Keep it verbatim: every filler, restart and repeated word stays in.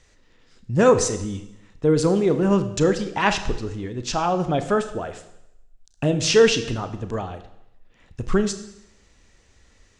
"No," said he. "There is only a little dirty Ashputtel here, the child of my first wife. I am sure she cannot be the bride." The prince